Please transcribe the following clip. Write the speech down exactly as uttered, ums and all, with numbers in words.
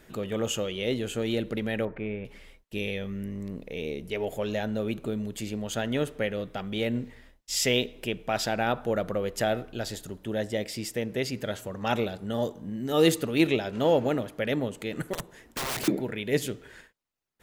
Yo lo soy, ¿eh? Yo soy el primero que, que eh, llevo holdeando Bitcoin muchísimos años, pero también sé que pasará por aprovechar las estructuras ya existentes y transformarlas, no, no destruirlas, no, bueno, esperemos que no tenga que ocurrir eso.